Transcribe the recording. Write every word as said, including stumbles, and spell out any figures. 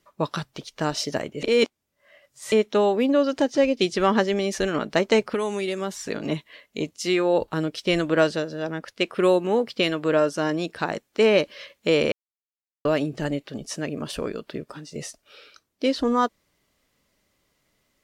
分かってきた次第です。えーえっと、Windows 立ち上げて一番初めにするのは大体 Chrome 入れますよね。一応、あの、規定のブラウザじゃなくて Chrome を規定のブラウザに変えて、えー、はインターネットにつなぎましょうよという感じです。で、その後、